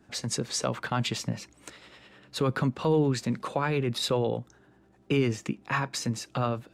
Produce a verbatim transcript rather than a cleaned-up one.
sense of self-consciousness. So a composed and quieted soul is the absence of